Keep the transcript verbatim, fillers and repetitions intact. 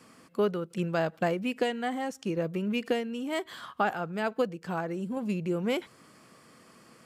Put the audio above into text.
को दो तीन बार अप्लाई भी करना है, उसकी रबिंग भी करनी है। और अब मैं आपको दिखा रही हूँ वीडियो में